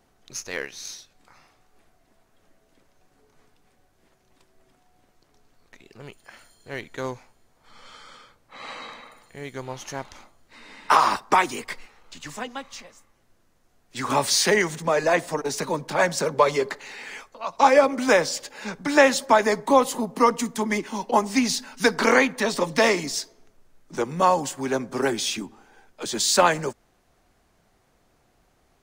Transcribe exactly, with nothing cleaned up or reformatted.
Stairs. Okay, let me... There you go. There you go, Mousetrap. Ah, Bayek! Did you find my chest? You have saved my life for a second time, Sir Bayek. I am blessed. Blessed by the gods who brought you to me on this, the greatest of days. The mouse will embrace you as a sign of...